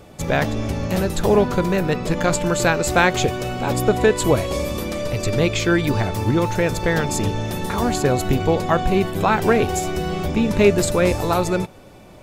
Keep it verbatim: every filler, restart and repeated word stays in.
and a total commitment to customer satisfaction. That's the Fitz way. And to make sure you have real transparency, our salespeople are paid flat rates. Being paid this way allows them